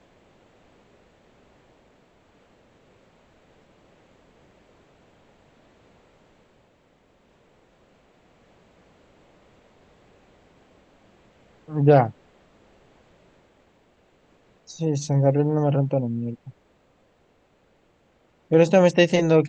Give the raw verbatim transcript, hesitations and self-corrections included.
Ya, sí, San Gabriel no me renta la mierda. Pero esto me está diciendo